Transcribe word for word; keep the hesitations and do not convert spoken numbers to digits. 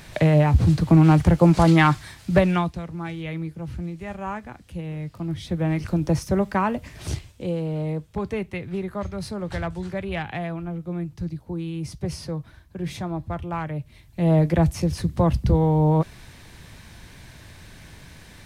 eh, appunto con un'altra compagna ben nota ormai ai microfoni di Arraga, che conosce bene il contesto locale. E potete, vi ricordo solo che la Bulgaria è un argomento di cui spesso riusciamo a parlare eh, grazie al supporto